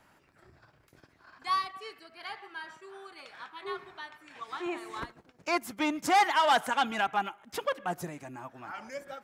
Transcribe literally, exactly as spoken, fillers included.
It's been ten hours.